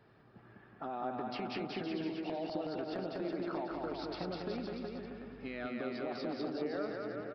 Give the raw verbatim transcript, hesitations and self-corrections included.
Uh, I've been teaching to Paul's letter to Timothy we call First Timothy, and those lessons are there.